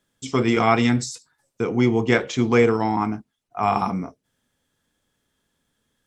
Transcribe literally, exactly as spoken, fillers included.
for the audience that we will get to later on. Um,